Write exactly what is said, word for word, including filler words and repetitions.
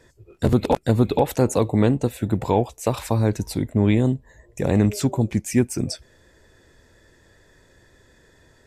Er wird, er wird oft als Argument dafür gebraucht, Sachverhalte zu ignorieren, die einem zu kompliziert sind.